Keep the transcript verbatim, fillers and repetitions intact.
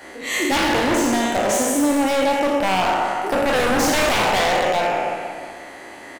なんかもしなんかおすすめの映画とか、なんかこれ面白かったよとか